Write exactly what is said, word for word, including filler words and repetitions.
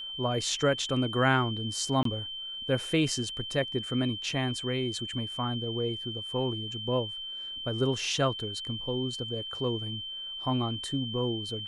lie stretched on the ground in slumber, their faces protected from any chance rays which may find their way through the foliage above by little shelters composed of their clothing hung on two bows or